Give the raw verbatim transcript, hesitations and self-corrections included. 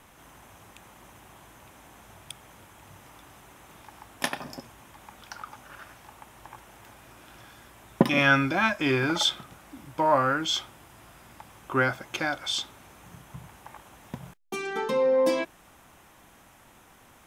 And that is Barr's Graphic Caddis.